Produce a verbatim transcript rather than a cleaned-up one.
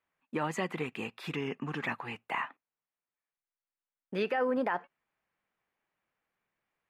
여자들에게 길을 물으라고 했다. 네가 운이 나